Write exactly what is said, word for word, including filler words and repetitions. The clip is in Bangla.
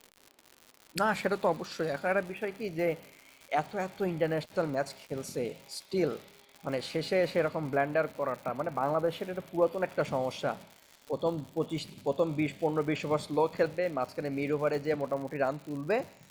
না, সেটা তো অবশ্যই। এখন একটা বিষয় কি যে এত এত ইন্টারন্যাশনাল ম্যাচ খেলছে, স্টিল মানে শেষে এসে এরকম ব্ল্যান্ডার করাটা মানে বাংলাদেশের এটা পুরাতন একটা সমস্যা। প্রথম পঁচিশ প্রথম বিশ পনেরো বিশ ওভার স্লো খেলবে, মাঝখানে মিড ওভারে যে মোটামুটি রান তুলবে,